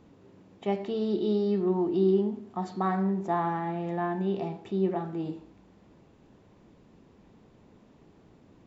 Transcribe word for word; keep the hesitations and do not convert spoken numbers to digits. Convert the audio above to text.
Jackie Yi Ru Ying Osman Zailani and P Ramlee